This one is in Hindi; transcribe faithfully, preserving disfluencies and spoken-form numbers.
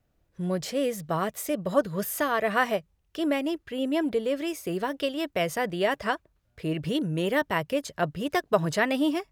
मुझे इस बात से बहुत गुस्सा आ रहा है कि मैंने प्रीमियम डिलीवरी सेवा के लिए पैसा दिया था, फिर भी मेरा पैकेज अभी तक पहुँचा नहीं है।